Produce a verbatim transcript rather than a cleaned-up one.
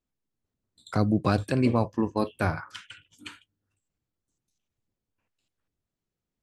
Kabupaten lima puluh kota.